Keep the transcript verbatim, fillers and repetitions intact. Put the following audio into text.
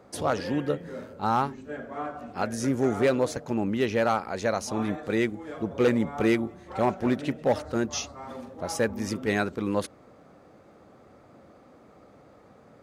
Isso ajuda a, a desenvolver a nossa economia, gerar a geração de emprego, do pleno emprego, que é uma política importante, está sendo desempenhada pelo nosso